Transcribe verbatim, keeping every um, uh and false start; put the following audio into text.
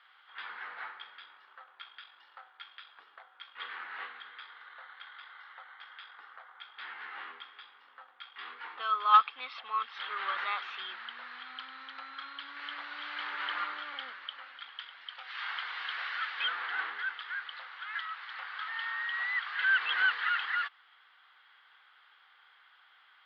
The Loch Ness Monster was at sea.